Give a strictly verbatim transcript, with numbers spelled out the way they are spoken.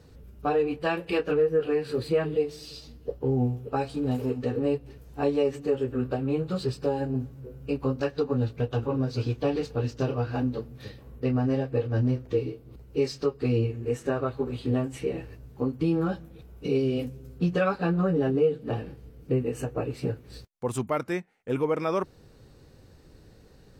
para evitar que a través de redes sociales o páginas de internet haya este reclutamiento. Se están en contacto con las plataformas digitales para estar bajando de manera permanente esto que está bajo vigilancia continua eh, y trabajando en la alerta de desapariciones. Por su parte, el gobernador